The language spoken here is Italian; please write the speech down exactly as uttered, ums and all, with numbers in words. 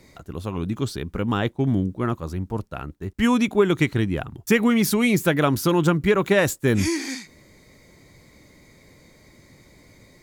Lo so che lo dico sempre, ma è comunque una cosa importante, più di quello che crediamo. Seguimi su Instagram, sono Giampiero Kesten.